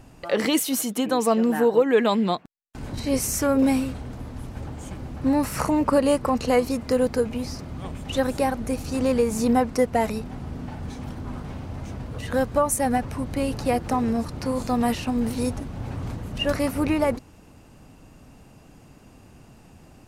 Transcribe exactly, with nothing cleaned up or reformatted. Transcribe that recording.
ressuscité dans un nouveau rôle le lendemain. J'ai sommeil. Mon front collé contre la vitre de l'autobus. Je regarde défiler les immeubles de Paris. Je repense à ma poupée qui attend mon retour dans ma chambre vide. J'aurais voulu la